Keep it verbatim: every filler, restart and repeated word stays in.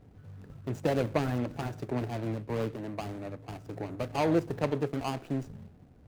instead of buying a plastic one, having it break, and then buying another plastic one. But I'll list a couple different options